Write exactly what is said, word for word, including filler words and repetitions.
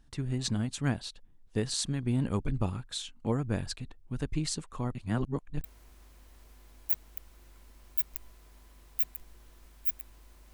to his night's rest. This may be an open box or a basket with a piece of carving.